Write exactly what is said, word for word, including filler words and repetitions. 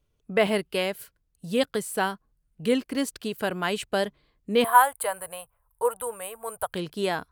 بہرکیف یہ قصہ گلکرسٹ کی فرمائش پر نہال چند نے اردو میں منتقل کیا ۔